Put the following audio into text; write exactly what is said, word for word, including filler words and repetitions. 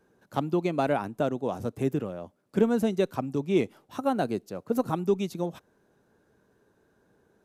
감독의 말을 안 따르고 와서 대들어요. 그러면서 이제 감독이 화가 나겠죠. 그래서 감독이 지금 화...